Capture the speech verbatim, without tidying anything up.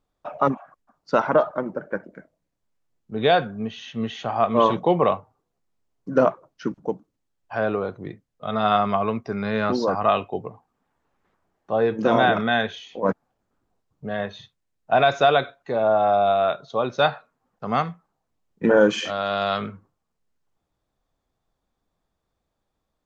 أن... صحراء أنتاركتيكا. بجد؟ مش مش ه- مش اه. الكبرى؟ لا، شوف كوب. حلو يا كبير، انا معلومتي ان هي هو الصحراء الكبرى. طيب لا تمام لا. ماشي. هو ماشي. انا اسالك آه، سؤال سهل. تمام. ماشي. آم،